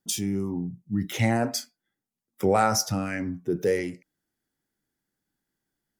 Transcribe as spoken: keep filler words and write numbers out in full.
to recant the last time that they